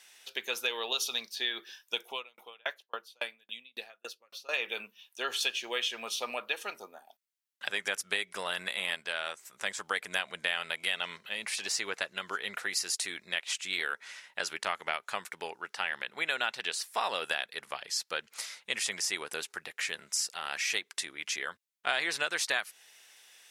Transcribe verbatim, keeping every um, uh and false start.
because they were listening to the quote-unquote experts saying that you need to have this much saved, and their situation was somewhat different than that. I think that's big, Glenn, and uh, thanks for breaking that one down. Again, I'm interested to see what that number increases to next year as we talk about comfortable retirement. We know not to just follow that advice, but interesting to see what those predictions uh, shape to each year. Uh, here's another stat.